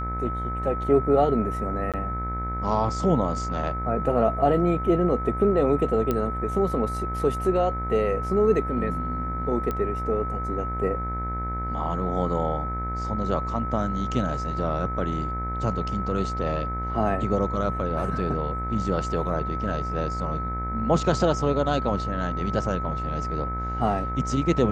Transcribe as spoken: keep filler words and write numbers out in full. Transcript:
って聞いた記憶があるんですよね。ああ、そうなんですね。はい、だからあれに行けるのって訓練を受けただけじゃなくて、そもそもし素質があって、その上でうー訓練をん。受けてる人たちだって、なるほど。そんなじゃあ簡単にいけないですね。じゃあやっぱりちゃんと筋トレして、はい。日頃からやっぱりある程度維持はしておかないといけないですね。その、もしかしたらそれがないかもしれないんで、満たされるかもしれないですけど、はい。いつ行けても